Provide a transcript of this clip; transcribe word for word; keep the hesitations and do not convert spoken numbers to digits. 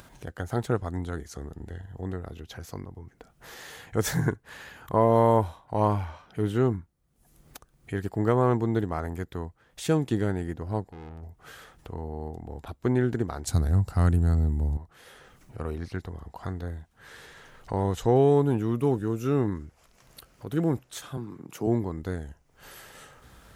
약간 상처를 받은 적이 있었는데 오늘 아주 잘 썼나 봅니다. 여튼 어, 와, 요즘 이렇게 공감하는 분들이 많은 게 또 시험 기간이기도 하고 또 뭐 바쁜 일들이 많잖아요. 가을이면은 뭐 여러 일들도 많고 한데 어, 저는 유독 요즘 어떻게 보면 참 좋은 건데